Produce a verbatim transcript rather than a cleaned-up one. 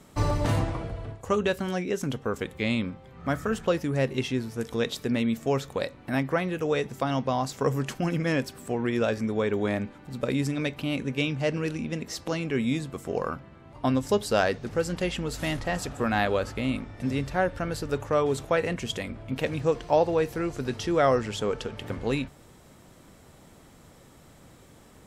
Crow definitely isn't a perfect game. My first playthrough had issues with a glitch that made me force quit, and I grinded away at the final boss for over twenty minutes before realizing the way to win was by using a mechanic the game hadn't really even explained or used before. On the flip side, the presentation was fantastic for an iOS game, and the entire premise of The Crow was quite interesting, and kept me hooked all the way through for the two hours or so it took to complete.